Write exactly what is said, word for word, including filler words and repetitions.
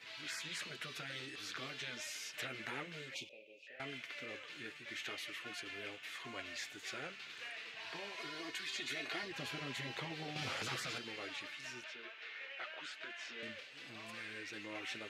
Jesteśmy tutaj w zgodzie z trendami czy tendencjami, które od jakiegoś czasu już funkcjonują w humanistyce, bo y, oczywiście dźwiękami, tą sferą dźwiękową zawsze zajmowali się fizycy, akustycy, y, zajmowali się